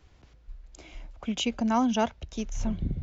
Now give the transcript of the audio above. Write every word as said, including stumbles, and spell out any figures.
включи канал жар птица